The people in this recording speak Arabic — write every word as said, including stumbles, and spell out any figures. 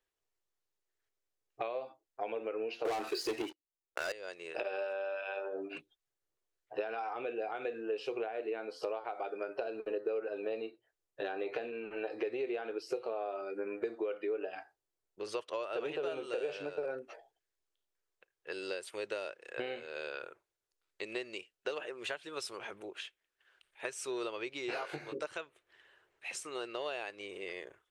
اه عمر مرموش طبعا في السيتي. ايوه يعني آه يعني عامل عامل شغل عالي يعني الصراحه بعد ما انتقل من الدوري الالماني، يعني كان جدير يعني بالثقه من بيب جوارديولا يعني. بالظبط. اه طب انت الوحيد بقى ما بتتابعش مثلا؟ ال اسمه ايه ده آه النني ده الوحيد، مش عارف ليه بس ما بحبوش. بحسه لما بيجي يلعب في المنتخب بحس ان هو يعني